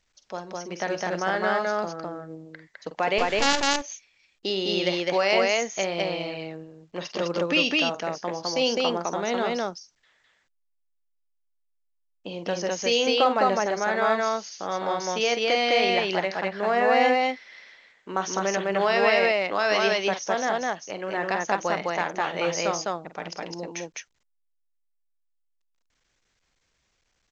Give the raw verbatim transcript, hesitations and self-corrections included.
Podemos invitar a los hermanos con sus parejas y, y después eh, nuestro, nuestro grupito, que somos, somos cinco, cinco más, más o menos. menos. Y entonces, entonces cinco más los hermanos somos siete y las, y las parejas nueve. Más, más o menos, menos nueve, nueve, nueve, diez personas, personas en una, en una casa, casa puede estar, estar de eso, eso me parece, me parece mucho. mucho.